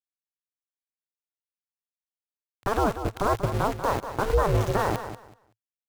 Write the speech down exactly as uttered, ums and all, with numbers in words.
Погнали,